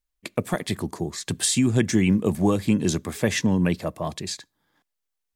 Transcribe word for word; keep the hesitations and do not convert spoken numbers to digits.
a practical course to pursue her dream of working as a professional makeup artist.